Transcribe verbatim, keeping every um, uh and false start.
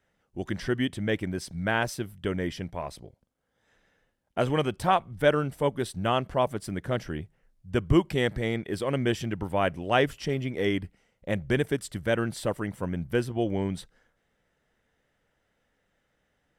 will contribute to making this massive donation possible. As one of the top veteran-focused nonprofits in the country, the Boot Campaign is on a mission to provide life-changing aid and benefits to veterans suffering from invisible wounds